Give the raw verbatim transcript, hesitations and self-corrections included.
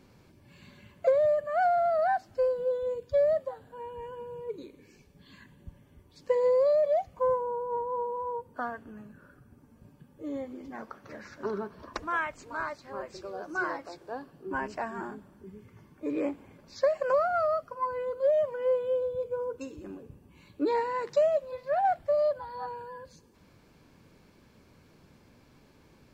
И на стыке кидаешь старику родных. Я не знаю, как я шла. Ага. Мать, мать, мать, мать, мать, так, да? Мать, ага. Угу. Или сынок мой милый, любимый, не кинешь же ты нас.